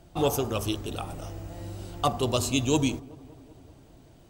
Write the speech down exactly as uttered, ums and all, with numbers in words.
वफ़िल रफ़ीक़िल आला। अब तो बस ये जो भी